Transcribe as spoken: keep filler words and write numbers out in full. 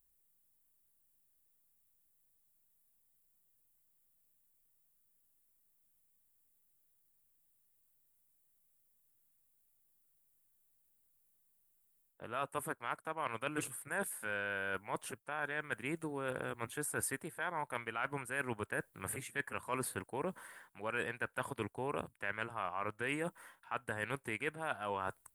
لا اتفق معاك طبعا، وده اللي شفناه في ماتش بتاع ريال مدريد ومانشستر سيتي. فعلا هو كان بيلعبهم زي الروبوتات، مفيش فكرة خالص في الكورة. مجرد انت بتاخد الكورة بتعملها عرضية، حد هينط يجيبها او